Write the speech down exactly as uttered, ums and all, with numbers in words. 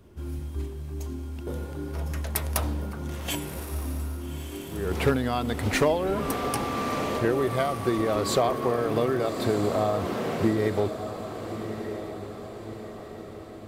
We are turning on the controller. Here we have the uh, software loaded up to uh, be able